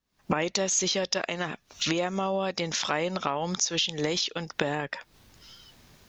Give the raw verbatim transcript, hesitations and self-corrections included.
Weiter sicherte eine Wehrmauer den freien Raum zwischen Lech und Berg.